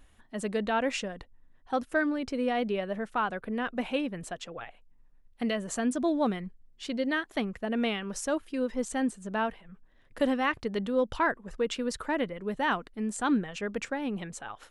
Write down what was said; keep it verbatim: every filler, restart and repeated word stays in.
as a good daughter should, held firmly to the idea that her father could not behave in such a way, and as a sensible woman, she did not think that a man with so few of his senses about him could have acted the dual part with which he was credited without, in some measure, betraying himself.